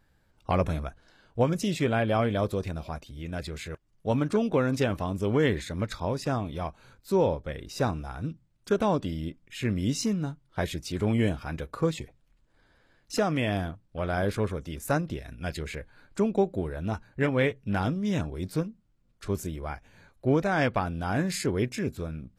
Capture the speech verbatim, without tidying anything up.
好了，朋友们，我们继续来聊一聊昨天的话题，那就是我们中国人建房子为什么朝向要坐北向南？这到底是迷信呢，还是其中蕴含着科学？下面我来说说第三点，那就是中国古人呢认为南面为尊。除此以外，古代把南视为至尊，